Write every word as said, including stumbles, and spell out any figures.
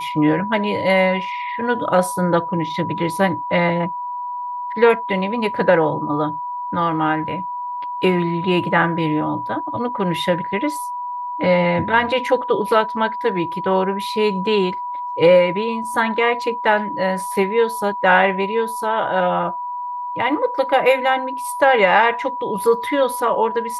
düşünüyorum. Hani e, şunu aslında konuşabilirsen e, flört dönemi ne kadar olmalı normalde? Evliliğe giden bir yolda. Onu konuşabiliriz. Hı Ee, hı. Bence çok da uzatmak tabii ki doğru bir şey değil. Ee, bir insan gerçekten e, seviyorsa, değer veriyorsa, e, yani mutlaka evlenmek ister ya. Eğer çok da uzatıyorsa orada bir